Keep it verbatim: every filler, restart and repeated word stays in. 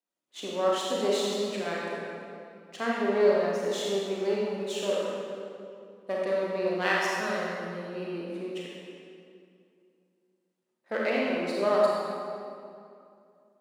She washed the dishes and dried them, trying to realize that she would be leaving me shortly, that there would be a last time in the immediate future. Her anger was lost on me.